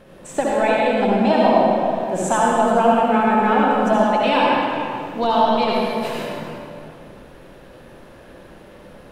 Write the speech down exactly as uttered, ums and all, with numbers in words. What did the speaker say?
except right in the middle, the sound goes round and round and round, comes out the end. Well, if